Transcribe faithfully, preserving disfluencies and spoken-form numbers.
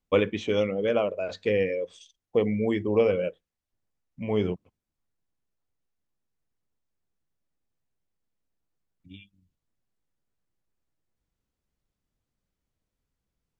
O el episodio nueve la verdad es que uf, fue muy duro de ver, muy duro. Y